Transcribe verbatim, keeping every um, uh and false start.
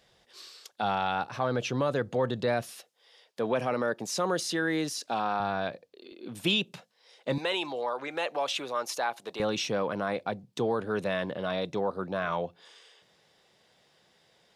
Uh, How I Met Your Mother, Bored to Death, the Wet Hot American Summer series, uh, Veep, and many more. We met while she was on staff at The Daily Show, and I adored her then, and I adore her now.